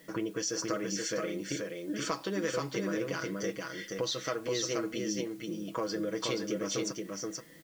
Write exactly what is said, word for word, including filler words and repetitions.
quindi queste storie, quindi queste differenti. storie differenti, il fatto di avere un tema elegante. elegante. Posso farvi Posso esempi, farvi esempi di cose recenti, recenti abbastanza